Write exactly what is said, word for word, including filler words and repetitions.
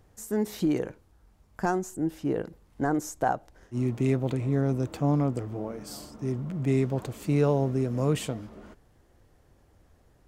Constant fear, constant fear, non-stop. You'd be able to hear the tone of their voice. They'd be able to feel the emotion.